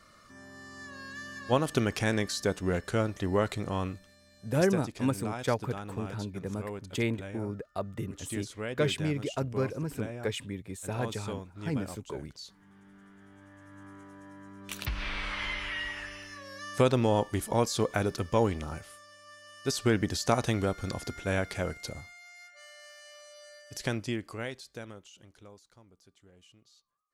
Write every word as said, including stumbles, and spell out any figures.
One of the mechanics that we are currently working on Dharma amasung chawkhat khongthanggidamak Jane Uld Abdin asi Kashmir gi Akbar amasung Kashmir gi Shah Jahan haina su kawi. Furthermore, we've also added a Bowie knife. This will be the starting weapon of the player character. It can deal great damage in close combat situations